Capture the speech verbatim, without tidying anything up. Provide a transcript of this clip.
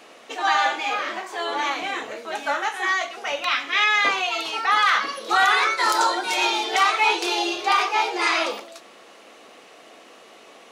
Ba nè, Bắc Sơn nè. Còn Bắc Sơn chuẩn bị nè, hai, ba. One, two, three, là cái gì? Là cái này.